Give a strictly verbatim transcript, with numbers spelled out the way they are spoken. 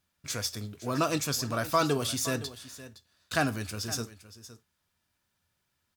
interesting. Well, not interesting, but I found it what she said kind of interesting. It says,